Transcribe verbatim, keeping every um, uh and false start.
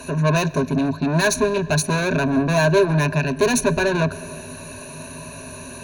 Roberto tiene un gimnasio en el paseo de Ramón B A D. Una carretera separa el local.